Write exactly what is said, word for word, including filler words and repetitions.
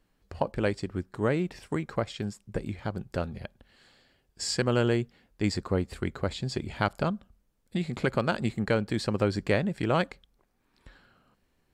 populated with grade three questions that you haven't done yet. Similarly, these are grade three questions that you have done. And you can click on that and you can go and do some of those again if you like.